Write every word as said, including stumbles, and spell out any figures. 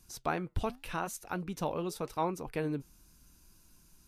beim Podcast-Anbieter eures Vertrauens auch gerne eine